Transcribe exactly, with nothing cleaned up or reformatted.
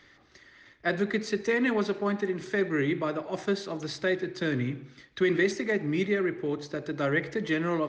Advocate Setene was appointed in February by the Office of the State Attorney to investigate media reports that the Director General